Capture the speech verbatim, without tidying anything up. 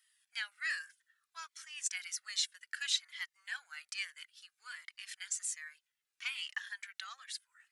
Now Ruth, while pleased at his wish for the cushion, had no idea that he would, if necessary, pay a hundred dollars for it.